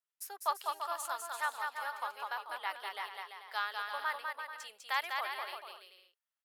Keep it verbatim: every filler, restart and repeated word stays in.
ସୁ ପକ୍ଷୀଙ୍କ ସଂଖ୍ୟା ମଧ୍ୟ କମିବାକୁ ଲାଗିଲା। ଗାଁ ଲୋକମାନେ ଚିନ୍ତାରେ ପଡ଼ିଲେ।